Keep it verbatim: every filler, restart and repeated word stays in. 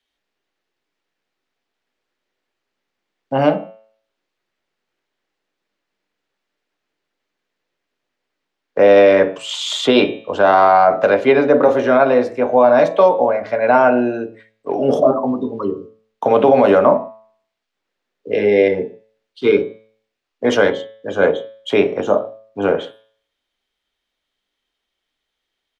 Ujú. Eh, sí, o sea, ¿te refieres de profesionales que juegan a esto o en general un jugador como tú como yo? Como tú como yo, ¿no? Eh, sí, eso es, eso es, sí, eso, eso es.